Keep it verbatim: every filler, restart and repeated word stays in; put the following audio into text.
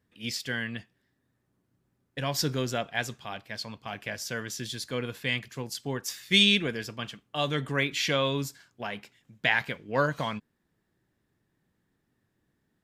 Eastern. It also goes up as a podcast on the podcast services. Just go to the Fan Controlled Sports feed where there's a bunch of other great shows like Back at Work on